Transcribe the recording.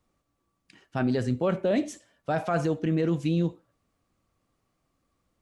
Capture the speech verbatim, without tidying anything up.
famílias importantes, vai fazer o primeiro vinho